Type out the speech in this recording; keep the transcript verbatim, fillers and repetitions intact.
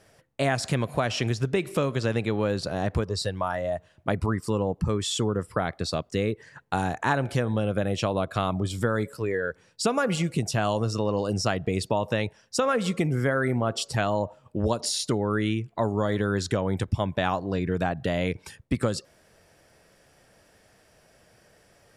ask him a question, because the big focus, I think it was, I put this in my uh, my brief little post sort of practice update. Uh, Adam Kimmelman of N H L dot com was very clear. Sometimes you can tell, this is a little inside baseball thing, sometimes you can very much tell what story a writer is going to pump out later that day, because